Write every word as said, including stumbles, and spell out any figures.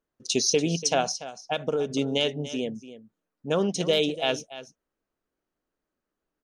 to Civitas Aberdeenensium, known today as